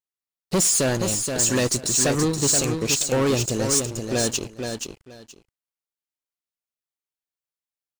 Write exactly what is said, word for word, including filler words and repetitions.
His surname is related to several distinguished Orientalist clergy.